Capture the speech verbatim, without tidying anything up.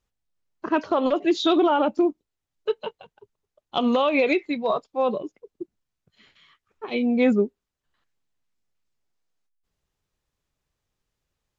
هتخلصي الشغل على طول. الله، يا ريت يبقوا اطفال اصلا. هينجزوا.